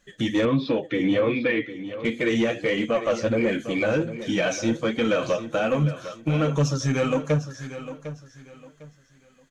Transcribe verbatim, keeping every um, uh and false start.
y dieron su opinión de qué creía que iba a pasar en el final, y así fue que le adaptaron una cosa así de locas.